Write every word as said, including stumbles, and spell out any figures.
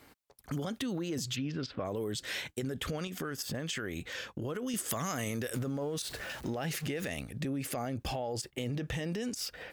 What do we as Jesus followers in the twenty-first century, what do we find the most life-giving? Do we find Paul's independence